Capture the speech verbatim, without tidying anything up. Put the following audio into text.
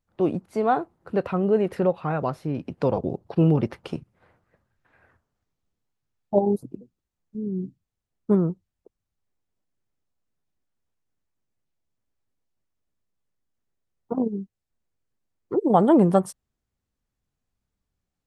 또 있지만 근데 당근이 들어가야 맛이 있더라고. 국물이 특히. 어, 음. 응. 응. 응, 완전 괜찮지.